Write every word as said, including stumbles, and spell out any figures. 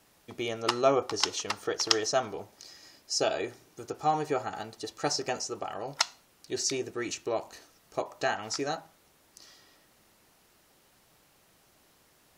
be in the lower position for it to reassemble. So, with the palm of your hand, just press against the barrel, you'll see the breech block pop down, see that?